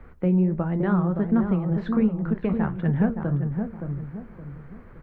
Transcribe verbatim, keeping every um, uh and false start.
They knew by now that nothing in the screen could get out and hurt them.